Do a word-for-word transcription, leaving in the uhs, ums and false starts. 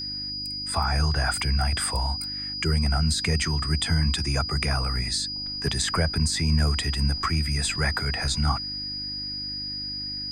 Filed after nightfall, during an unscheduled return to the upper galleries, the discrepancy noted in the previous record has not